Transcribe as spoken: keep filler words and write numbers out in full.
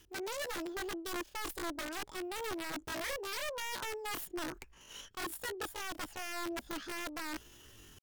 The maiden, who had been first in bed and then in Lord Bella, now lay on the smock, and stood beside the throne with her hair down.